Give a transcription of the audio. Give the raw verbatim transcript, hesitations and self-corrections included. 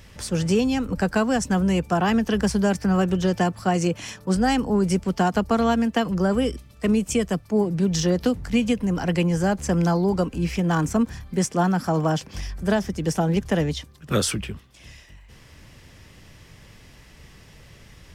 обсуждения. Каковы основные параметры государственного бюджета Абхазии? Узнаем у депутата парламента, главы Комитета по бюджету, кредитным организациям, налогам и финансам Беслана Халваш. Здравствуйте, Беслан Викторович. Здравствуйте.